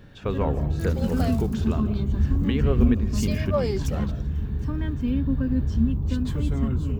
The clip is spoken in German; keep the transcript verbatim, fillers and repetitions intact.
Versorgungszentrum Guxland, mehrere medizinische Dienstleister.